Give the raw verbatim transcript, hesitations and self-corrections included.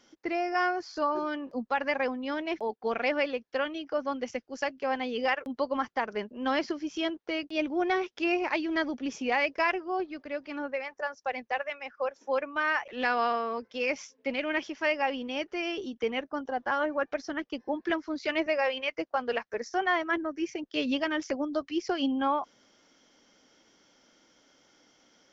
entregan son un par de reuniones o correos electrónicos donde se excusan que van a llegar un poco más tarde. No es suficiente. Y algunas que hay una duplicidad de cargos, yo creo que nos deben transparentar de mejor forma lo que es tener una jefa de gabinete y tener contratados igual personas que cumplan funciones de gabinete cuando las personas además nos dicen que llegan al segundo piso y no